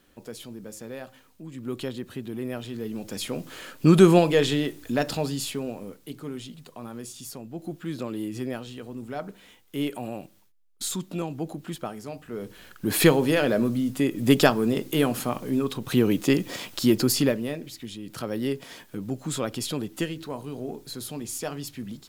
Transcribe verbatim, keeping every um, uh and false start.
des bas salaires ou du blocage des prix de l'énergie et de l'alimentation. Nous devons engager la transition euh, écologique en investissant beaucoup plus dans les énergies renouvelables et en soutenant beaucoup plus, par exemple, le ferroviaire et la mobilité décarbonée. Et enfin, une autre priorité qui est aussi la mienne, puisque j'ai travaillé beaucoup sur la question des territoires ruraux, ce sont les services publics.